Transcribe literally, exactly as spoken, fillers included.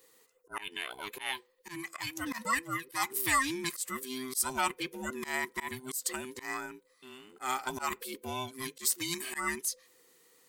right now, okay? And I remember it got very mixed reviews. A lot of people were mad that it was toned down. Mm. Uh, a lot of people, like, just the inherent